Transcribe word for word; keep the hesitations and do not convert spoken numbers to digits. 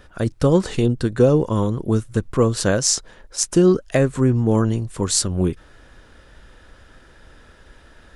I told him to go on with the process still every morning for some weeks.